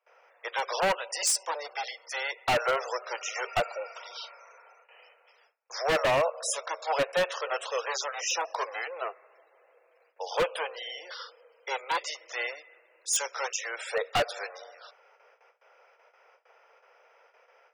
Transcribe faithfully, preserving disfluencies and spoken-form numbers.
et de grande disponibilité à l'œuvre que Dieu accomplit. Voilà ce que pourrait être notre résolution commune, retenir et méditer ce que Dieu fait advenir.